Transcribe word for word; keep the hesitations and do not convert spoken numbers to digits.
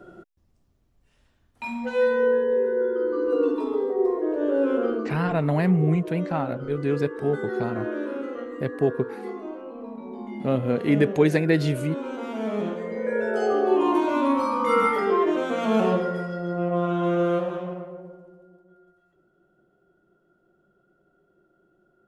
Cara, não é muito, hein, cara? Meu Deus, é pouco, cara. É pouco. Aham. E depois ainda divide.